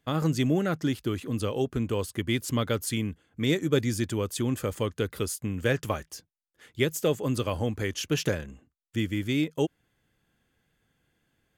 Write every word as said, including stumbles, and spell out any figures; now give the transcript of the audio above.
Erfahren Sie monatlich durch unser Open Doors Gebetsmagazin mehr über die Situation verfolgter Christen weltweit. Jetzt auf unserer Homepage bestellen: w w w punkt